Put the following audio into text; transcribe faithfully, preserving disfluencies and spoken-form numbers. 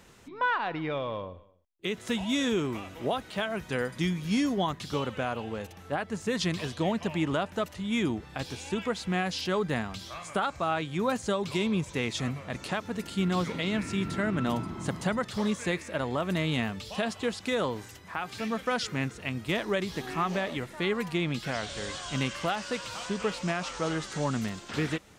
Mario! It's a you! What character do you want to go to battle with? That decision is going to be left up to you at the Super Smash Showdown. Stop by U S O Gaming Station at Capodichino's A M C Terminal September twenty-sixth at eleven A M Test your skills, have some refreshments, and get ready to combat your favorite gaming characters in a classic Super Smash Bros. Tournament. Visit